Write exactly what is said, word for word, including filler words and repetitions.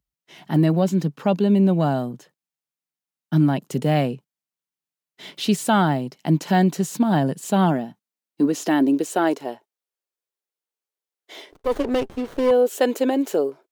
and there wasn't a problem in the world. Unlike today. She sighed and turned to smile at Sarah, who was standing beside her. Does it make you feel sentimental?